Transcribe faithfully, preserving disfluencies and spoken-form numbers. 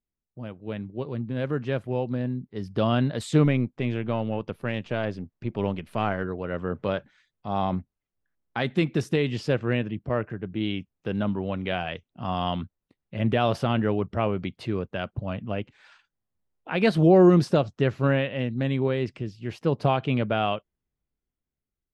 when when whenever Jeff Weltman is done, assuming things are going well with the franchise and people don't get fired or whatever, but um, I think the stage is set for Anthony Parker to be the number one guy. Um, and D'Alessandro would probably be two at that point. Like, I guess War Room stuff's different in many ways because you're still talking about